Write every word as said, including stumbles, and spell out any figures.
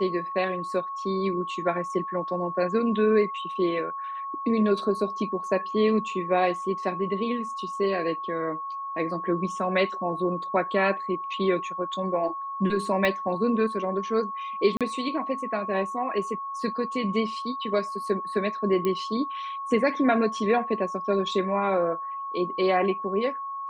essaye de faire une sortie où tu vas rester le plus longtemps dans ta zone deux et puis fais euh, une autre sortie course à pied où tu vas essayer de faire des drills, tu sais, avec euh, par exemple huit cents mètres en zone trois quatre et puis euh, tu retombes en deux cents mètres en zone deux, ce genre de choses. Et je me suis dit qu'en fait, c'était intéressant. Et c'est ce côté défi, tu vois, se, se, se mettre des défis. C'est ça qui m'a motivée, en fait, à sortir de chez moi euh, et, et à aller courir.